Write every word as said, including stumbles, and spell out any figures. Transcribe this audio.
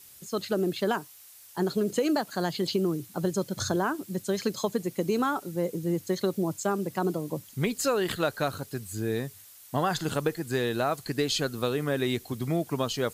יסוד של הממשלה. אנחנו נמצאים בהתחלה של שינוי, אבל זאת התחלה, וצריך לדחוף את זה קדימה, וזה צריך להיות מועצם בכמה דרגות. מי צריך לקחת את זה, ממש לחבק את זה אליו, כדי שהדברים האלה יקודמו, כלומר שיהפכו